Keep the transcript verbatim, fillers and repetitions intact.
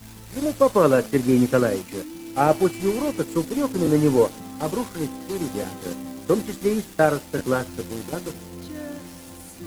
Ему попало от Сергея Николаевича, а после урока с упреками на него обрушились все ребята, в том числе и староста класса Булгаков.